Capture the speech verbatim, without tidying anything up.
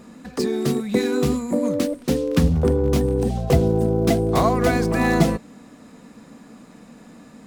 To you, all dressed in